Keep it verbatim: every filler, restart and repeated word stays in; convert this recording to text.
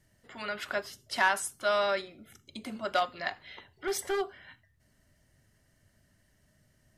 na przykład ciasto i, i tym podobne. Po prostu